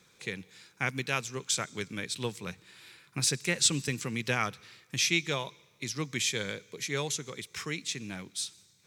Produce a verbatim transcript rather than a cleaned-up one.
I have my dad's rucksack with me, it's lovely. And I said, get something from your dad. And she got his rugby shirt, but she also got his preaching notes.